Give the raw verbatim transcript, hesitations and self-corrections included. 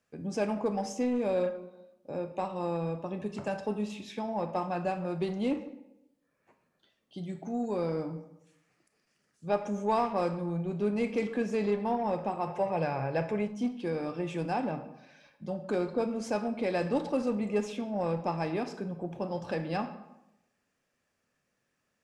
Nous allons commencer euh, euh, par, euh, par une petite introduction euh, par Madame Beignet, qui du coup euh, va pouvoir euh, nous, nous donner quelques éléments euh, par rapport à la, la politique euh, régionale. Donc, euh, comme nous savons qu'elle a d'autres obligations euh, par ailleurs, ce que nous comprenons très bien,